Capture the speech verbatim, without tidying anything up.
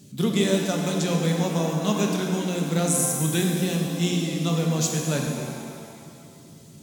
Drugi etap będzie obejmował nowe trybuny wraz z budynkiem i nowym oświetleniem.